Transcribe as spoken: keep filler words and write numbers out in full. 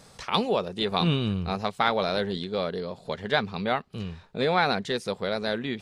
糖果的地方，嗯啊，他发过来的是一个这个火车站旁边，嗯。另外呢，这次回来在绿